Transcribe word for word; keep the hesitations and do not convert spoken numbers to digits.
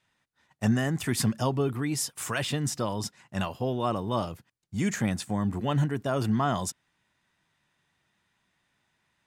And then through some elbow grease, fresh installs, and a whole lot of love, you transformed one hundred thousand miles